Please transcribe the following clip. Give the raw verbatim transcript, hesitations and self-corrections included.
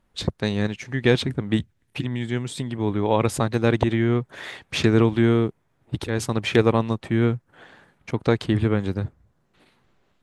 Gerçekten yani çünkü gerçekten bir film izliyormuşsun gibi oluyor. O ara sahneler geliyor, bir şeyler oluyor, hikaye sana bir şeyler anlatıyor. Çok daha keyifli bence de.